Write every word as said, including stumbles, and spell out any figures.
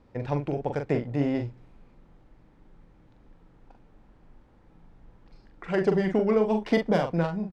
ยังทำตัวปกติดีใครจะไปรู้แล้วเขาคิดแบบนั้น